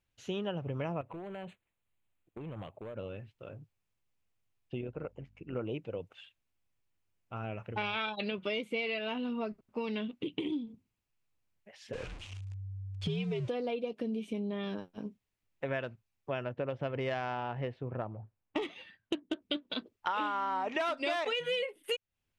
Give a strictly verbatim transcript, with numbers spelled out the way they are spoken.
Sí, no, las primeras vacunas. Uy, no me acuerdo de esto, ¿eh? Sí, yo creo, es que lo leí, pero pues, ah, las primeras. Ah, no puede ser, eran las vacunas. Puede ser. Sí, todo el aire acondicionado. Es ver, bueno, esto lo sabría Jesús Ramos. Ah, no, ¿qué? No puede ser.